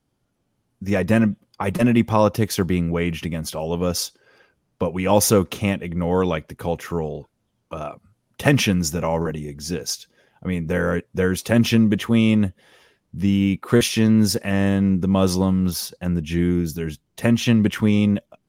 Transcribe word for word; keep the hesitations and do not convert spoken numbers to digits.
the identity identity politics are being waged against all of us, but we also can't ignore like the cultural uh, tensions that already exist. I mean, there are, there's tension between the Christians and the Muslims and the Jews. There's tension between